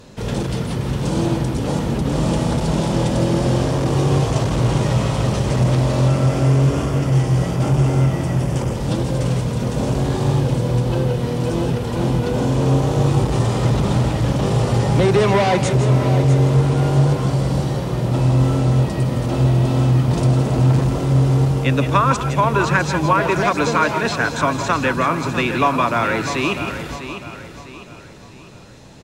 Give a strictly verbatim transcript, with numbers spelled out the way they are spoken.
Medium right. In the past, Honda's had some widely publicised mishaps on Sunday runs of the Lombard R A C.